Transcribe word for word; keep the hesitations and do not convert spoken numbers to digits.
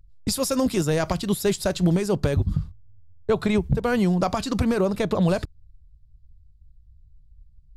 E se você não quiser, a partir do sexto, sétimo mês eu pego. Eu crio, não tem problema nenhum. A partir do primeiro ano que a mulher...